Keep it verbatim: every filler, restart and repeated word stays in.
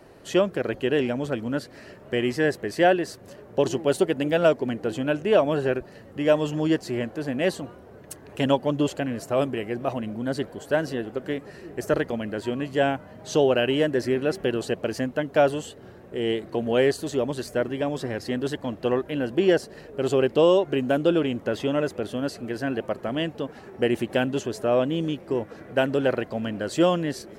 que requiere, digamos, algunas pericias especiales. Por supuesto que tengan la documentación al día, vamos a ser, digamos, muy exigentes en eso, que no conduzcan en estado de embriaguez bajo ninguna circunstancia. Yo creo que estas recomendaciones ya sobrarían decirlas, pero se presentan casos eh, como estos y vamos a estar, digamos, ejerciendo ese control en las vías, pero sobre todo brindándole orientación a las personas que ingresan al departamento, verificando su estado anímico, dándole recomendaciones.